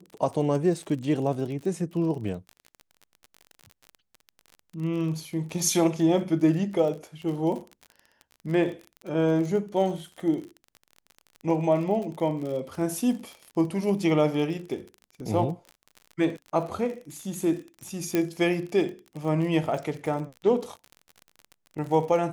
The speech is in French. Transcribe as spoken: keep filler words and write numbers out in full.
À ton avis, est-ce que dire la vérité, c'est toujours bien? Hmm, c'est une question qui est un peu délicate, je vois. Mais euh, je pense que normalement, comme euh, principe, faut toujours dire la vérité. C'est ça? Mhm. Mais après, si c'est, si cette vérité va nuire à quelqu'un d'autre, je ne vois pas